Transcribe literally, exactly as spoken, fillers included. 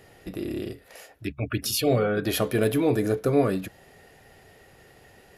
des, des compétitions, euh, des championnats du monde, exactement. Et du